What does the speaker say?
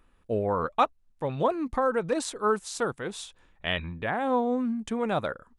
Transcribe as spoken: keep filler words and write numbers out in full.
or up from one part of this Earth's surface and down to another.